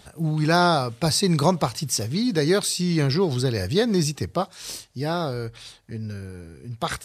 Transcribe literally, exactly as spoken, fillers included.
où il a passé une grande partie de sa vie. D'ailleurs, si un jour vous allez à Vienne, n'hésitez pas. Il y a euh, une, une partie